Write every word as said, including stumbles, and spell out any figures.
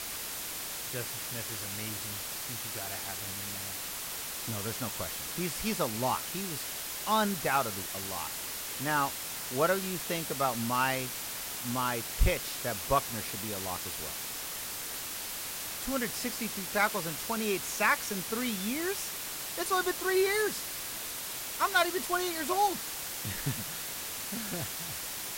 Justin Smith is amazing. I think you gotta have him in there. No, there's no question. He's he's a lock. He was undoubtedly a lock. Now, what do you think about my my pitch that Buckner should be a lock as well? two hundred sixty-three tackles and twenty-eight sacks in three years? It's only been three years. I'm not even twenty-eight years old.